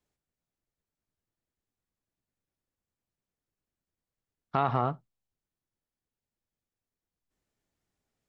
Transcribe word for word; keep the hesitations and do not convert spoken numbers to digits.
हाँ हाँ।